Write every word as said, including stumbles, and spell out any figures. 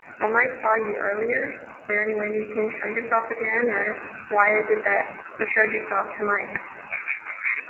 I might saw you earlier. Is there any way you can show yourself again, or why is it that you showed yourself tonight?